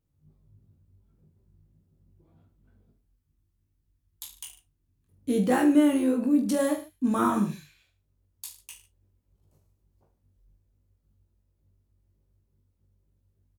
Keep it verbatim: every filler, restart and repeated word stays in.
Ìdá mẹ́rin ogún jẹ́ márùn-ún.